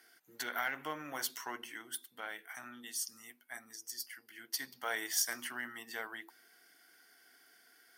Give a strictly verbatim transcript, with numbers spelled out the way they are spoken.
The album was produced by Ainley Snip and is distributed by Century Media Records.